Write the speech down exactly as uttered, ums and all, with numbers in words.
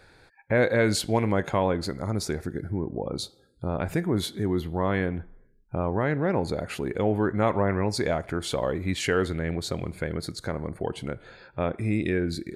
As one of my colleagues, and honestly, I forget who it was. Uh, I think it was it was Ryan uh, Ryan Reynolds, actually. Over not Ryan Reynolds, the actor. Sorry, he shares a name with someone famous. It's kind of unfortunate. Uh, he is